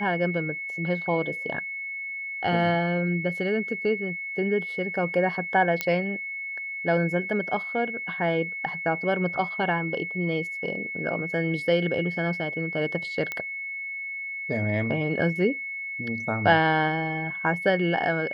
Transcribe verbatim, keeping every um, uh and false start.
على جنب ما تسيبهاش خالص يعني. مم. أم بس لازم تبتدي تنزل في شركة وكده، حتى علشان لو نزلت متأخر هيبقى هتعتبر متأخر عن بقية الناس، فاهم؟ لو مثلا مش زي اللي بقاله سنة وسنتين وتلاتة في الشركة. تمام. فاهم قصدي؟ فاهمك. فحاسة لا،